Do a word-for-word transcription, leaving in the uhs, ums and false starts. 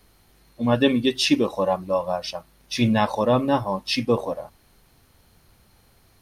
اومده میگه چی بخورم لاغر شم. چی نخورم نه ها، چی بخورم.